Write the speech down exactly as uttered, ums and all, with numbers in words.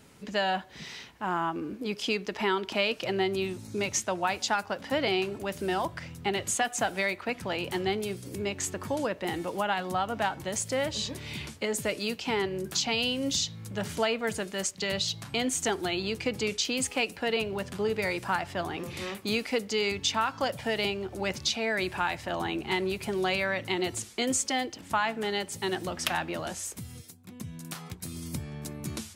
The, um, you cube the pound cake and then you mix the white chocolate pudding with milk and it sets up very quickly, and then you mix the Cool Whip in. But what I love about this dish mm-hmm. is that you can change the flavors of this dish instantly. You could do cheesecake pudding with blueberry pie filling. Mm-hmm. You could do chocolate pudding with cherry pie filling, and you can layer it, and it's instant, five minutes, and it looks fabulous.